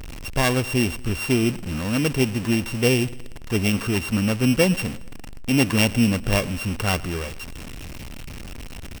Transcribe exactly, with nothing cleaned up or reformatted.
Policies pursued in a limited degree today for the encouragement of invention in the granting of patents and copyrights.